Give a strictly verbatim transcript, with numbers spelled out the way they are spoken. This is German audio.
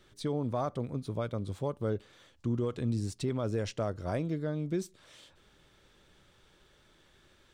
Wartung und so weiter und so fort, weil du dort in dieses Thema sehr stark reingegangen bist.